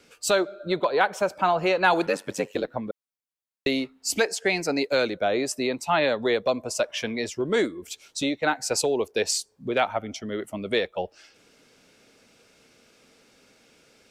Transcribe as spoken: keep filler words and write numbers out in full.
So you've got the access panel here. Now with this particular conversion, the split screens and the early bays, the entire rear bumper section is removed. So you can access all of this without having to remove it from the vehicle.